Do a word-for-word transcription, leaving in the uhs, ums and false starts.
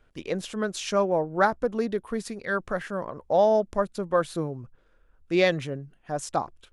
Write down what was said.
The instruments show a rapidly decreasing air pressure on all parts of Barsoom. The engine has stopped.